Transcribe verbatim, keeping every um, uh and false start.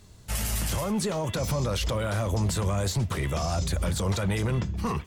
Träumen Sie auch davon, das Steuer herumzureißen, privat, als Unternehmen? Hm,